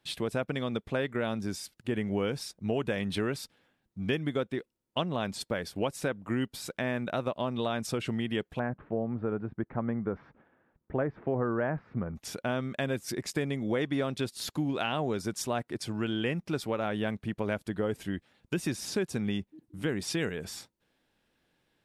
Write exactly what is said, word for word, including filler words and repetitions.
What's happening on the playgrounds is getting worse, more dangerous. Then we got the online space, WhatsApp groups and other online social media platforms that are just becoming this place for harassment. Um, and it's extending way beyond just school hours. It's like it's relentless what our young people have to go through. This is certainly very serious.